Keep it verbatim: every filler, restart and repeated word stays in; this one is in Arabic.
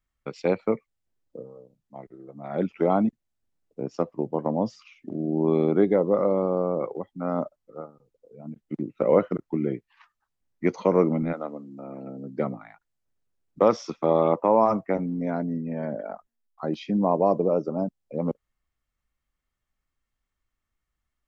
سافر مع مع عيلته يعني. سافروا بره مصر ورجع بقى، واحنا آه، يعني في في اواخر الكليه يتخرج من هنا من آه، من الجامعه يعني. بس فطبعا كان يعني آه، عايشين مع بعض بقى زمان ايام